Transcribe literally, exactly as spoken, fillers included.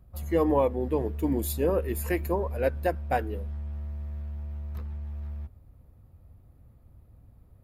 Particulièrement abondant en Tomossien et fréquent à l'Abdappagna.